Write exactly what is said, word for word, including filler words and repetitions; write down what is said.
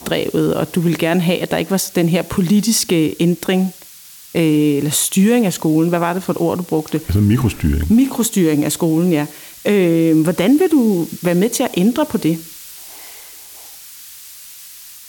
drevet, og du vil gerne have, at der ikke var den her politiske ændring øh, eller styring af skolen. Hvad var det for et ord, du brugte? Altså mikrostyring. Mikrostyring af skolen, ja. Øh, hvordan vil du være med til at ændre på det?